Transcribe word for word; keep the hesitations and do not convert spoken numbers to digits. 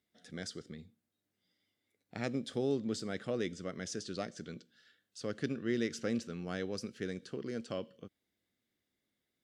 to mess with me. I hadn't told most of my colleagues about my sister's accident, so I couldn't really explain to them why I wasn't feeling totally on top of